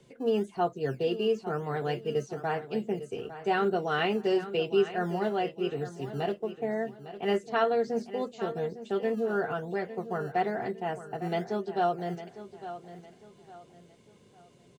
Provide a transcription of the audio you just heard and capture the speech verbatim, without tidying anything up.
Means healthier babies who are more likely to survive infancy. Down the line, those babies are more likely to receive medical care, and as toddlers and school children, children who are on W I C perform better on tests of mental development.